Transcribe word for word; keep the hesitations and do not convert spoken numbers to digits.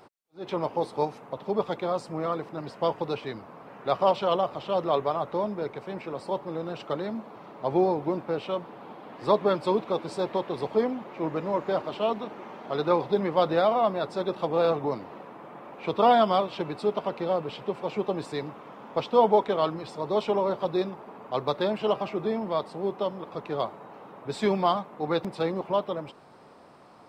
של מחוז חוף פתחו בחקירה סמויה לפני מספר חודשים, לאחר שעלה חשד להלבנת הון בהיקפים של עשרות מיליוני שקלים עבור ארגון פשע, זאת באמצעות כרטיסי טוטו זוכים שהולבנו על פי החשד על ידי עורך דין מוואדי ערה המייצג את חברי הארגון. שוטרי הימ"ר שביצעו את החקירה בשיתוף רשות המיסים פשטו הבוקר על משרדו של עורך הדין, על בתיהם של החשודים ועצרו אותם לחקירה. בסיומה ובעת ממצאים יוחלט על המשך